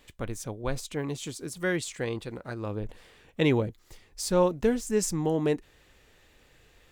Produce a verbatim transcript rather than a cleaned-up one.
but it's a Western. It's just, it's very strange and I love it. Anyway, so there's this moment.